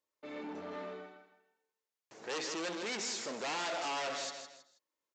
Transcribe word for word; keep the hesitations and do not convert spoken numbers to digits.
Grace to you and peace from God our